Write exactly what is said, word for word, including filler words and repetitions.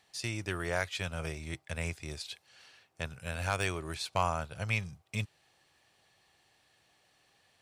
see the reaction of a an atheist and, and how they would respond. I mean, in